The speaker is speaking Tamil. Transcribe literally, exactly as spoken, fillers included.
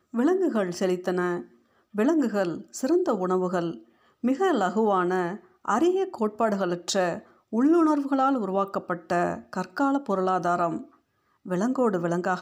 விலங்குகள் செழித்தன. விலங்குகள் சிறந்த உணவுகள், மிக லகுவான அரிய கோட்பாடுகளற்ற உள்ளுணர்வுகளால் உருவாக்கப்பட்ட கற்கால பொருளாதாரம். விலங்கோடு விலங்காக